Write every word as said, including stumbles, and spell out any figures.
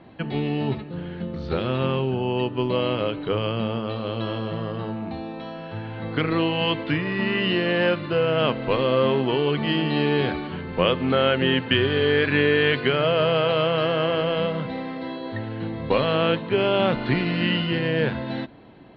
За облакам. Крутые да пологие под нами берега, богатые